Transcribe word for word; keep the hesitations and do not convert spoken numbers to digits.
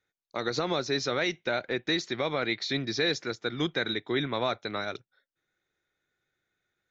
Aga samas ei saa väita, et Eesti Vabariik sündis eestlastel luterliku ilmavaate najal.